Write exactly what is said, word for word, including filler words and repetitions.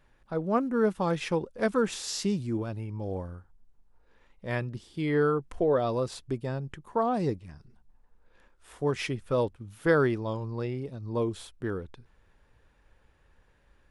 I wonder if I shall ever see you any more." And here poor Alice began to cry again, for she felt very lonely and low-spirited.